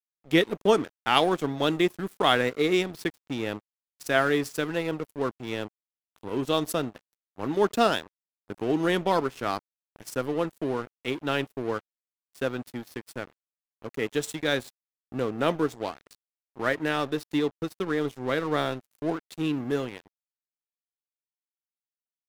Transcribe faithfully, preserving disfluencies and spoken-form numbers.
Get an appointment. Hours are Monday through Friday, eight a.m. to six p.m., Saturdays, seven a.m. to four p.m., closed on Sunday. One more time, the Golden Ram Barbershop at seven one four, eight nine four, seven two six seven. Okay, just so you guys know, numbers-wise, right now this deal puts the Rams right around fourteen million dollars.